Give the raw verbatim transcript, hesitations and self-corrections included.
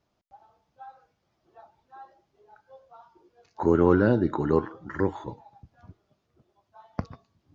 Corola de color rojo.